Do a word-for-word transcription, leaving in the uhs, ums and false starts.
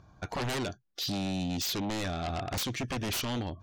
à Cornell qui se met à, à s'occuper des chambres